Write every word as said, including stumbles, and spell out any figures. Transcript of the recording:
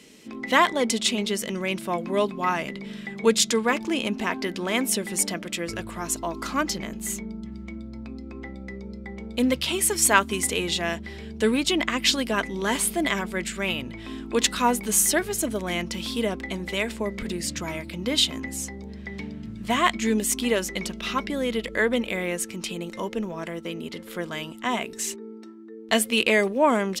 That led to changes in rainfall worldwide, which directly impacted land surface temperatures across all continents. In the case of Southeast Asia, the region actually got less than average rain, which caused the surface of the land to heat up and therefore produce drier conditions. That drew mosquitoes into populated urban areas containing open water they needed for laying eggs. As the air warmed,